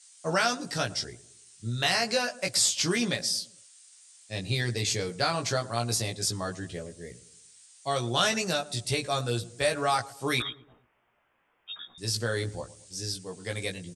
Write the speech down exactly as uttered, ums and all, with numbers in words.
Around the country, MAGA extremists, and here they show Donald Trump, Ron DeSantis, and Marjorie Taylor Greene, are lining up to take on those bedrock free. This is very important. This is where we're going to get into